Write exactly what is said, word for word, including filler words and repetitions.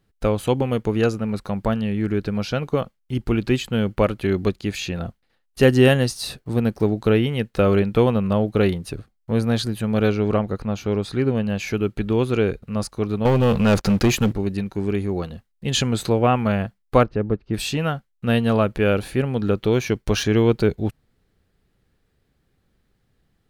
та особами, пов'язаними з кампанією Юлії Тимошенко і політичною партією «Батьківщина». Ця діяльність виникла в Україні та орієнтована на українців. Ми знайшли цю мережу в рамках нашого розслідування щодо підозри на скоординовану неавтентичну поведінку в регіоні. Іншими словами, партія «Батьківщина» найняла піар-фірму для того, щоб поширювати у